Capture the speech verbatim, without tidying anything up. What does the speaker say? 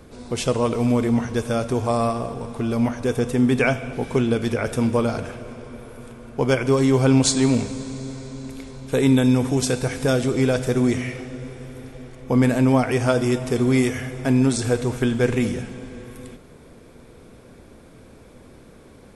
وشر الأمور محدثاتها وكل محدثة بدعة وكل بدعة ضلالة. وبعد أيها المسلمون، فإن النفوس تحتاج إلى ترويح، ومن أنواع هذه الترويح النزهة في البرية.